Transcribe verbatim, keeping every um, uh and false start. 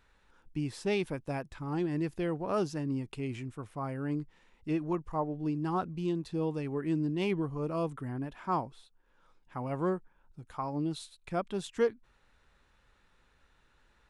be safe at that time, and if there was any occasion for firing, it would probably not be until they were in the neighborhood of Granite House. However, the colonists kept a strict